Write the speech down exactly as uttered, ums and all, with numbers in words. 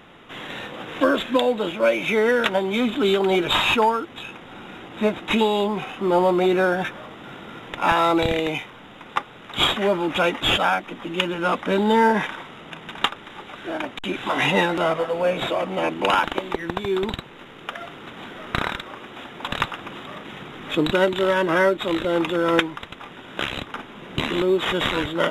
First bolt is right here, and then usually you'll need a short fifteen millimeter on a swivel type socket to get it up in there. Gotta keep my hand out of the way so I'm not blocking your view. Sometimes they're on hard, sometimes they're on loose. This one's not